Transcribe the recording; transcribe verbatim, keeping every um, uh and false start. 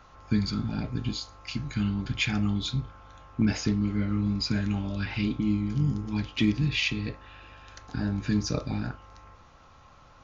things like that. They just keep going on all the channels and messing with everyone, saying, oh, I hate you, or why'd you do this shit, and things like that.